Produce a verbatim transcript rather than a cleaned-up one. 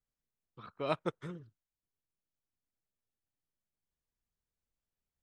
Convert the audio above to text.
Pourquoi?